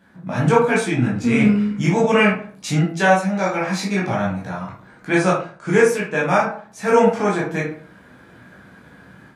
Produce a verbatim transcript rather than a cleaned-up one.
만족할 수 있는지 음. 이 부분을 진짜 생각을 하시길 바랍니다. 그래서 그랬을 때만 새로운 프로젝트에